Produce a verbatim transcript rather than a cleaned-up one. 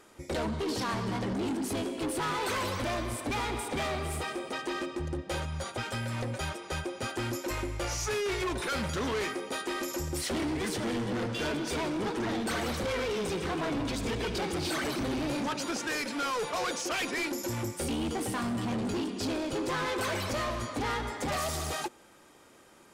Don't be shy, let the music inside. Dance, dance, dance. See, you can do it. Swing the swing, we'll dance and we'll play. It's very easy, come on, just take a chance and show it. Watch the stage now, how exciting! See the song, can you reach it in time? Tap, tap, tap.